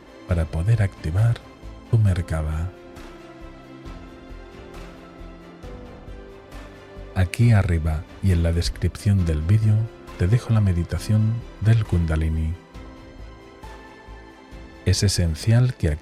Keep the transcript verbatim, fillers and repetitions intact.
para poder activar tu Merkaba. Aquí arriba y en la descripción del vídeo te dejo la meditación del Kundalini. Es esencial que